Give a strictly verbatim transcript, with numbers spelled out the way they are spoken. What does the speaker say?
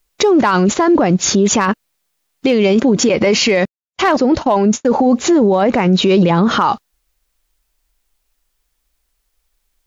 政党三管齐下。令人不解的是，蔡总统似乎自我感觉良好。